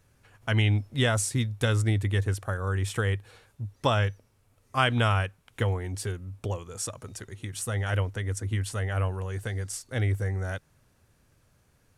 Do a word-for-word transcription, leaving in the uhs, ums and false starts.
I mean, yes, he does need to get his priorities straight, but I'm not going to blow this up into a huge thing. I don't think it's a huge thing. I don't really think it's anything that